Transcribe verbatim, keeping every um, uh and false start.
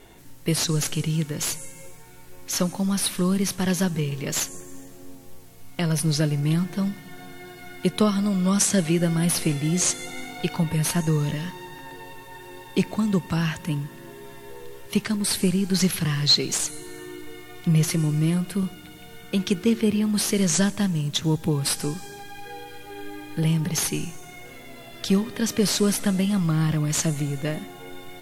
Pessoas queridas são como as flores para as abelhas. Elas nos alimentam e tornam nossa vida mais feliz e compensadora. E quando partem, ficamos feridos e frágeis, nesse momento em que deveríamos ser exatamente o oposto. Lembre-se que outras pessoas também amaram essa vida.